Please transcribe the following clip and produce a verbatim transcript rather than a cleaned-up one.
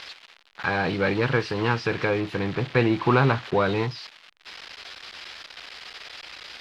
hay varias reseñas acerca de diferentes películas, las cuales